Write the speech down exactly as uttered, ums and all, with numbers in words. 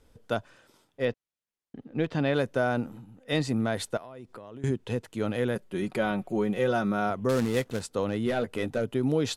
että, että nythän eletään ensimmäistä aikaa, lyhyt hetki on eletty ikään kuin elämää Bernie Ecclestonen jälkeen. Täytyy muistaa,